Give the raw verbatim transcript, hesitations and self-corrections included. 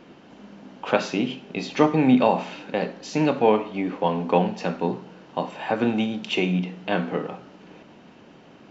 Cressie IS dropping Me off At Singapore Yu Huang Gong Temple of Heavenly Jade Emperor